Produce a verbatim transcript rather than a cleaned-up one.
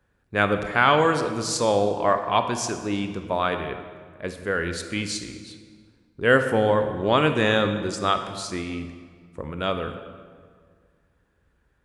Now the powers of the soul are oppositely divided as various species. Therefore, one of them does not proceed from another.